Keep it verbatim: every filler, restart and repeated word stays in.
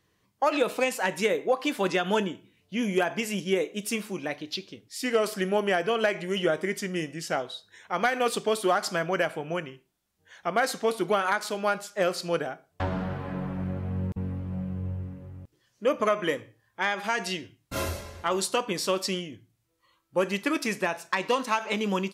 All your friends are there working for their money. You, you are busy here eating food like a chicken. Seriously, mommy, I don't like the way you are treating me in this house. Am I not supposed to ask my mother for money? Am I supposed to go and ask someone else's mother? No problem. I have heard you. I will stop insulting you. But the truth is that I don't have any money